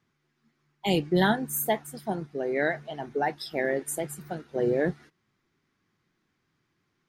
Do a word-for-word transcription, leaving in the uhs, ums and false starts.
A blond saxophone player and a blackhaired saxophone player